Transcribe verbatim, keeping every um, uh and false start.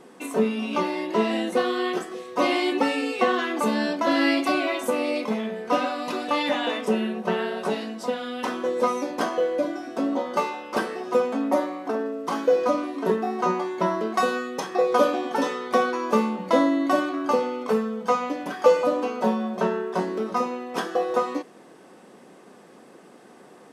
Sweet in his arms, in the arms of my dear Savior, though there are ten thousand charms.